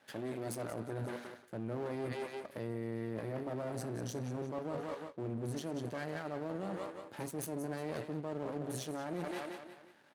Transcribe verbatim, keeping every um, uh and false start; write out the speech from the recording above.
خليج مثلا او كده، فاللي هو ايه يا اما بقى مثلا الارشاد يكون بره والبوزيشن بتاعي اعلى بره، بحيث مثلا ان انا ايه اكون بره واقول بوزيشن عالي